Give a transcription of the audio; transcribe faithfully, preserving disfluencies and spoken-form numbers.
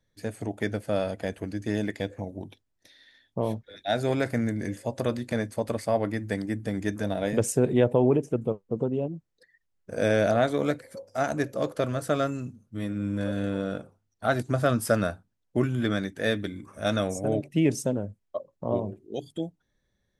سافر وكده، فكانت والدتي هي اللي كانت موجودة. اه. عايز اقول لك ان الفترة دي كانت فترة صعبة جدا جدا جدا عليا. بس هي طولت للدرجة دي يعني؟ آه، انا عايز اقول لك قعدت اكتر مثلا من آه، قعدت مثلا سنة. كل ما نتقابل انا سنة وهو كتير، سنة. اه. واخته